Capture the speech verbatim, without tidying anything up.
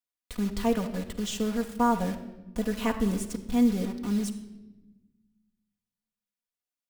to entitle her to assure her father that her happiness depended on his